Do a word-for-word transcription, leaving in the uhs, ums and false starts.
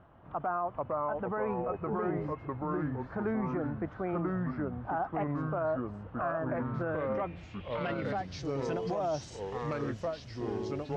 About, about at the very, about, at the very, at the very collusion between, collusion uh, between experts and, and uh, drug uh, manufacturers, and at worst, uh, manufacturers, and at